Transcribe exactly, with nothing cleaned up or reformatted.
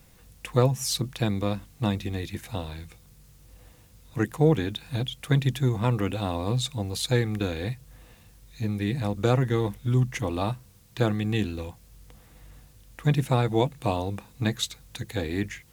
twelfth September nineteen eighty-five. Recorded at twenty-two hundred hours on the same day in the Albergo Lucciola, Terminillo. twenty-five watt bulb next to cage,